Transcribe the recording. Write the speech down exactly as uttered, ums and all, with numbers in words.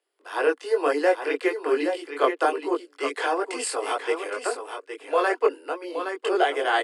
भारतीय महिला क्रिकेट टोलीकी कप्तानको देखावटी स्वभाव देखेर त मलाई पनि नमिठो लागेर आयो।